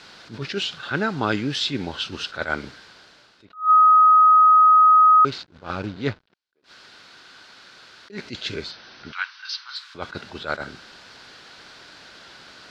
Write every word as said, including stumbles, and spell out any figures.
بہٕ چھُس ہنا مایوسی محسوس کران أسۍ واریاہ تیٚلہِ تہِ چھِ أسۍ لندنس منٛز وقت گُزاران